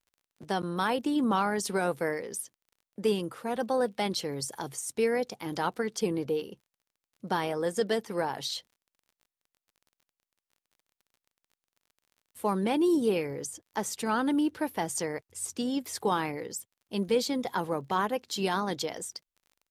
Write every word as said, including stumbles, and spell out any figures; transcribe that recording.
The Mighty Mars Rovers: The Incredible Adventures of Spirit and Opportunity by Elizabeth Rush. For many years, astronomy professor Steve Squyres envisioned a robotic geologist